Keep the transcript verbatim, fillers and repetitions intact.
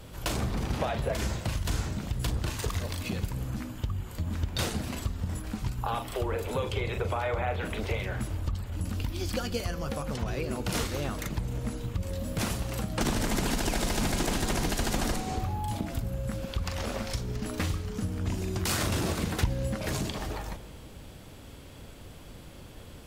Five seconds. Oh shit. Op four has located the biohazard container. Can you just go get out of my fucking way and I'll put it down?